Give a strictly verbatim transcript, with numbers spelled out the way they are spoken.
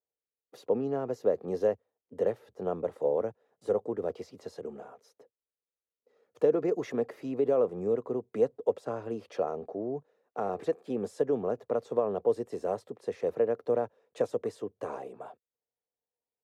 Vzpomíná ve své knize Draft number four z roku dva tisíce sedmnáct. V té době už McPhee vydal v New Yorkeru pět obsáhlých článků a předtím sedm let pracoval na pozici zástupce šéfredaktora časopisu Time.